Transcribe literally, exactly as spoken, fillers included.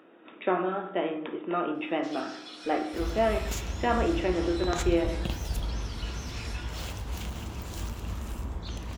drama that is not in trend 嘛 like 我现在现在他们 in trend 的都是那些